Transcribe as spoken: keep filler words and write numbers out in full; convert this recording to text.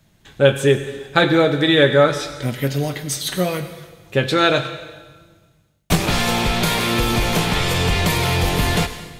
That's it. Hope you liked the video, guys. Don't forget to like and subscribe. Catch you later.